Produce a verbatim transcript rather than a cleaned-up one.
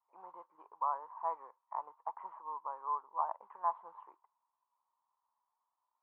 immediately borders Hyder and is accessible by road via International Street.